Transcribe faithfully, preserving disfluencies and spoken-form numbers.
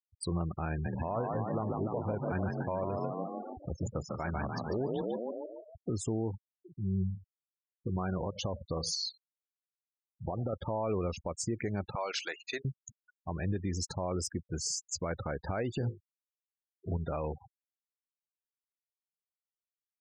sondern ein Tal entlang oberhalb eines Tales. Das ist das Reinheitsrot. So für meine Ortschaft das Wandertal oder Spaziergängertal schlechthin. Am Ende dieses Tales gibt es zwei, drei Teiche und auch